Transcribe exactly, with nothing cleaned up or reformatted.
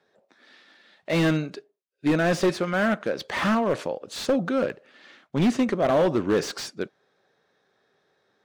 And the United States of America is powerful. It's so good. When you think about all the risks that